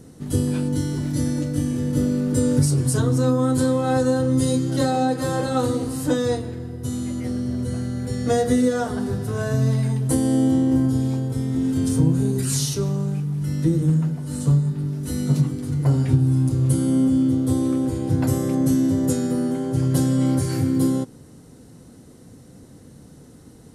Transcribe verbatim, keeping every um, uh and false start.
Sometimes I wonder why that meek guy got all the fame. Maybe I'm to blame for his short, bitter fun of life.